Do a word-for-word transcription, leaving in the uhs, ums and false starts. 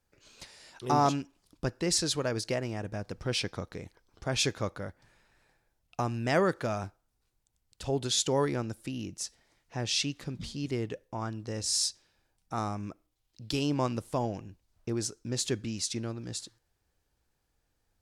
Um, but this is what I was getting at about the pressure cooker. Pressure cooker. America told a story on the feeds how she competed on this um, game on the phone. It was Mister Beast. You know the Mister